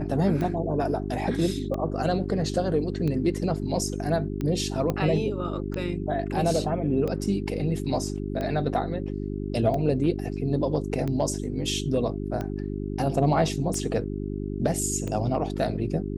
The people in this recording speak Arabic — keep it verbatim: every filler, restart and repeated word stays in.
تمام، لا لا لا لا الحته دي بتبقى- انا ممكن اشتغل ريموتلي من البيت هنا في مصر، انا مش هروح هناك. ايوه اوكي فانا ماشي. بتعامل دلوقتي كاني في مصر، فانا بتعامل العمله دي اكني بقبض كام مصري مش دولار، فانا طالما عايش في مصر كده. بس لو انا رحت امريكا